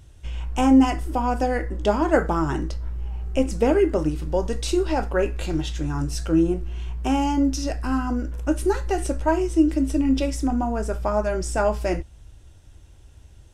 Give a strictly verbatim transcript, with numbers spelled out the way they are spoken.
And that father-daughter bond. It's very believable. The two have great chemistry on screen. And um, it's not that surprising considering Jason Momoa is a father himself, and